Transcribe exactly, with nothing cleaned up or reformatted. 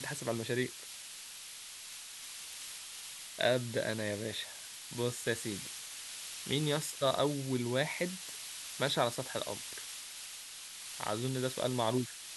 تحاسب على المشاريب. ابدا انا يا باشا. بص يا سيدي، مين يا اسطى اول واحد ماشي على سطح القمر؟ اظن ده سؤال معروف.